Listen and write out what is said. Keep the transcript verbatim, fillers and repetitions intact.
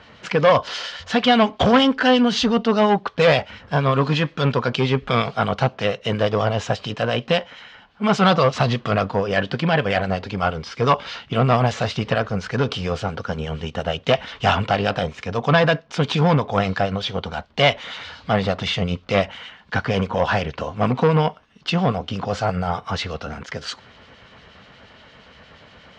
ですけど、最近あの、講演会の仕事が多くて、あの、ろくじゅっぷんとかきゅうじゅっぷん、あの、立って演題でお話しさせていただいて、まあ、その後さんじゅっぷん落語をやるときもあればやらないときもあるんですけど、いろんなお話させていただくんですけど、企業さんとかに呼んでいただいて、いや、本当ありがたいんですけど、この間、その地方の講演会の仕事があって、マネージャーと一緒に行って、楽屋にこう入ると、まあ、向こうの地方の銀行さんのお仕事なんですけど、